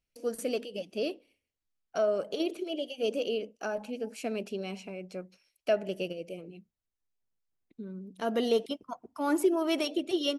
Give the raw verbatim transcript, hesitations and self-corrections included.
School से लेके गए थे। एट्थ में लेके गए थे, एट आठवीं कक्षा में थी मैं शायद, जब तब लेके गए थे हमें। हम्म अब लेके कौ, कौन सी मूवी देखी थी ये